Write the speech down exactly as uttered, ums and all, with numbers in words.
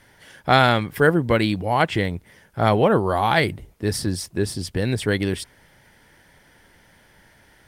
Um, for everybody watching, uh, what a ride this is. This has been this regular.